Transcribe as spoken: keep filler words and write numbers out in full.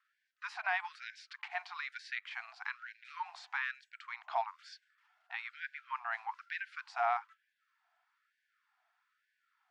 This enables us to cantilever sections and run long spans between columns. Now you might be wondering what the benefits are.